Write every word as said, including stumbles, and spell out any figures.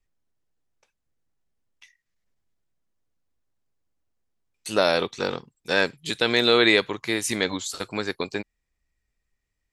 Claro, claro. Eh, yo también lo vería porque si me gusta como ese contenido.